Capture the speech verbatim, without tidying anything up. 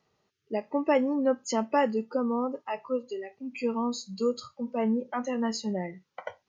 La compagnie n'obtient pas de commandes à cause de la concurrence d'autres compagnies internationales.